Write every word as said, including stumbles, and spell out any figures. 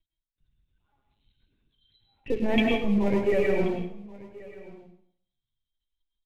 Ты знаешь, в каком городе я живу?